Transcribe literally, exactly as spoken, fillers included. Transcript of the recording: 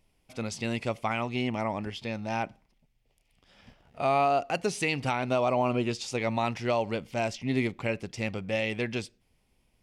in a Stanley Cup final game. I don't understand that. Uh, at the same time, though, I don't want to make this just like a Montreal rip fest. You need to give credit to Tampa Bay. They're just